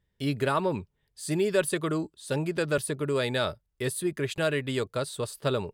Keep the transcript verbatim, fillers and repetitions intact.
ఈ గ్రామం సినీ దర్శకుడు, సంగీత దర్శకుడు అయిన ఎస్.వి.కృష్ణారెడ్డి యొక్క స్వస్థలము.